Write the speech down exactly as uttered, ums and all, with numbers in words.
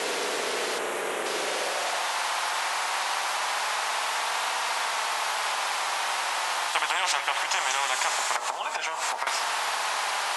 Ça m'étonne, je viens de percuter, mais là, la carte, faut la commander déjà, en fait.